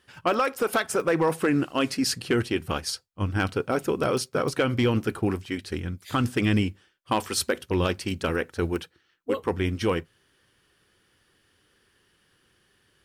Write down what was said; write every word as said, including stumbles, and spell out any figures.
I liked the fact that they were offering I T security advice on how to. I thought that was that was going beyond the Call of Duty and the kind of thing any half respectable I T director would would well, probably enjoy.